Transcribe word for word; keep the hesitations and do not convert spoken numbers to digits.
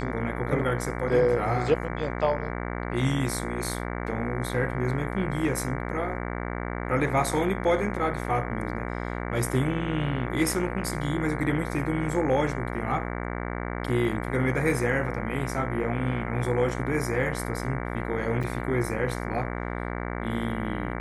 Não é qualquer lugar que você pode É, entrar. reserva ambiental, né? Isso, isso. Então, o certo mesmo é com guia, assim, pra, pra levar só onde pode entrar de fato mesmo, né? Mas tem um. Esse eu não consegui, mas eu queria muito ter um zoológico que tem lá, que ele fica no meio da reserva também, sabe? É um, é um zoológico do exército, assim, fica, é onde fica o exército lá. E